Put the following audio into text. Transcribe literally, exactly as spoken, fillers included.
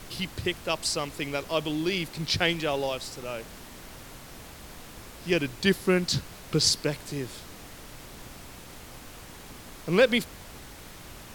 he picked up something that I believe can change our lives today. He had a different perspective. And let me